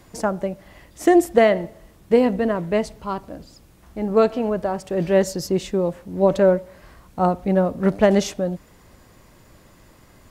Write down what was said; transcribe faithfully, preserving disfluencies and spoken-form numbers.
something. Since then, they have been our best partners in working with us to address this issue of water, uh, you know, replenishment.